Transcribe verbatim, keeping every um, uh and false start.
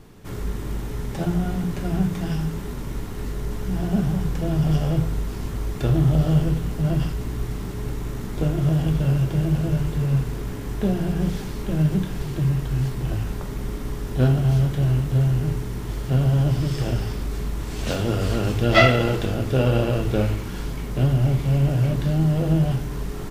Ta ta ta ta ta ta da da da da da da da da da da da da da